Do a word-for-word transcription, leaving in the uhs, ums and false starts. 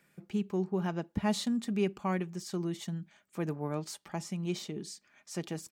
people who have a passion to be a part of the solution for the world's pressing issues, such as